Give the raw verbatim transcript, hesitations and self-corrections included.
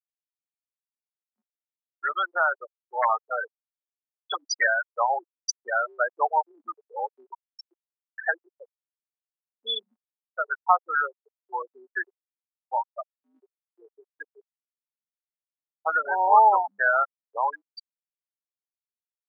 人们在怎么说啊，在挣钱，然后以钱来交换物质的时候，就会开心的。嗯。但是他却认为说，就是这种情况下，就是这个，他认为说挣钱，然后